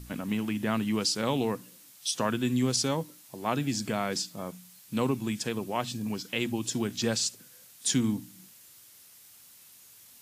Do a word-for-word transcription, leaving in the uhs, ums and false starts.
went immediately down to U S L or started in U S L. A lot of these guys, uh, notably Taylor Washington, was able to adjust to